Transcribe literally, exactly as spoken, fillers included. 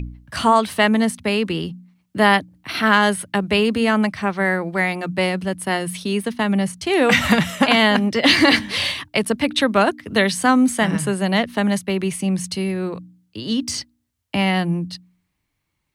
called Feminist Baby that has a baby on the cover wearing a bib that says he's a feminist too. And it's a picture book. There's some sentences uh-huh. in it. Feminist Baby seems to eat and